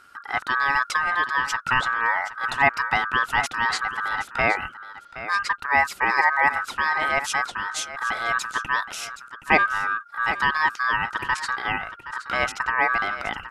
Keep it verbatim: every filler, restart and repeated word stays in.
After nearly two hundred years of perseverance, interrupted by brief restoration of the native power, Egypt was for a little more than three and a half centuries in the hands of the Greeks. From then, the thirtieth year of the Christian era passed to the Roman Empire.